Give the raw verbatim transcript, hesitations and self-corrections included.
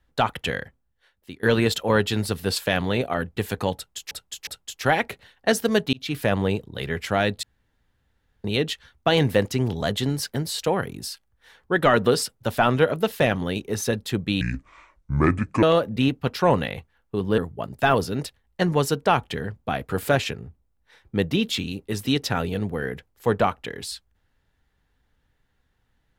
Doctor. The earliest origins of this family are difficult to track, as the Medici family later tried to lineage by inventing legends and stories. Regardless, the founder of the family is said to be Medico di Patrone, who lived one thousand and was a doctor by profession. Medici is the Italian word for doctors.